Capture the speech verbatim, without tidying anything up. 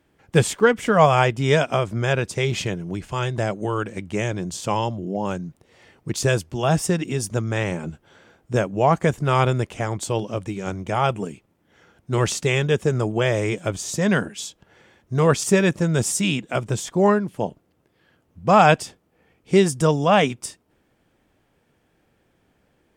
The scriptural idea of meditation, we find that word again in Psalm one, which says, "Blessed is the man that walketh not in the counsel of the ungodly, nor standeth in the way of sinners, nor sitteth in the seat of the scornful. But his delight